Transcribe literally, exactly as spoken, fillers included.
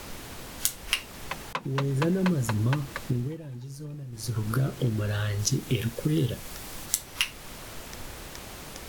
Weza n'amazima ngwerangi zoona niziruga omu rangi erikwera.